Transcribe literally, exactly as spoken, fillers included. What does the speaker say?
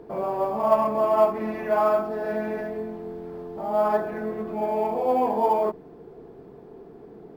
Amaviate adjutor